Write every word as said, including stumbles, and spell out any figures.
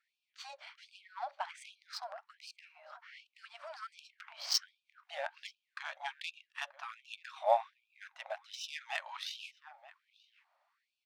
qui finalement paraissait innocent dans posture. Pourriez-vous nous en dire plus? Bien, c'est que Newton est un hydrant, mathématicien, mais aussi